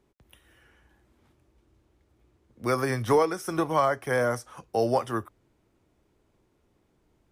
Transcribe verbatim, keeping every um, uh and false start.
Whether you enjoy listening to podcasts or want to record